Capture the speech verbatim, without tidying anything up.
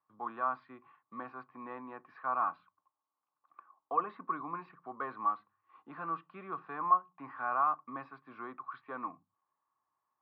μπολιάσει μέσα στην έννοια της χαράς. Όλες οι προηγούμενες εκπομπές μας είχαν ως κύριο θέμα την χαρά μέσα στη ζωή του χριστιανού.